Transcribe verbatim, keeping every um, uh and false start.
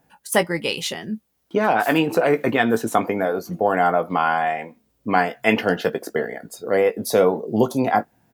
segregation. Yeah. I mean, so I, again, this is something that was born out of my my internship experience, right? And so looking at